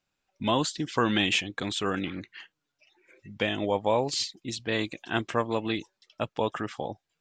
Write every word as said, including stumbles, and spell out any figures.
Most information concerning Ben Wa vals is vague and probably apocryphal.